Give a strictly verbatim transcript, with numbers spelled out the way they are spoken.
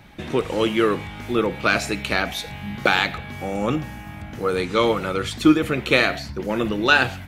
Put all your little plastic caps back on where they go. Now there's two different caps. The one on the left